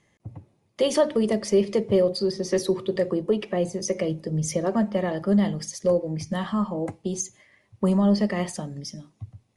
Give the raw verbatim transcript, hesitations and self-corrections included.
Teisalt võidakse F D P otsusesse suhtuda kui põikpäisese käitumisse ja tagantjärele kõnelustest loobumist näha hoopis võimaluse käest andmisena.